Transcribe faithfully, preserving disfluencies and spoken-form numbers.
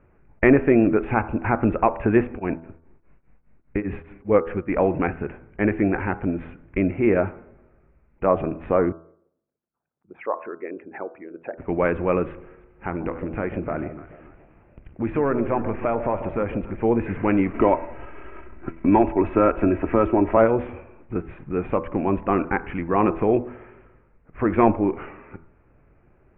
Anything that happen, happens up to this point is works with the old method. Anything that happens in here doesn't. So the structure again can help you in a technical way as well as having documentation value. We saw an example of fail-fast assertions before. This is when you've got multiple asserts and if the first one fails, the, the subsequent ones don't actually run at all. For example,